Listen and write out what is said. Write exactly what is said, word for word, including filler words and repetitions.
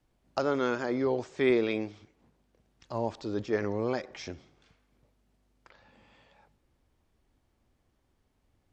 I don't know how you're feeling after the general election.